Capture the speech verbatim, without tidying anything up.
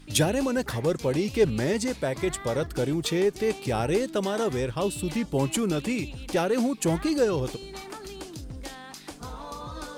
જ્યારે મને ખબર પડી કે મેં જે પેકેજ પરત કર્યું છે તે ક્યારેય તમારા વેરહાઉસ સુધી પહોંચ્યું નથી, ત્યારે હું ચોંકી ગયો હતો.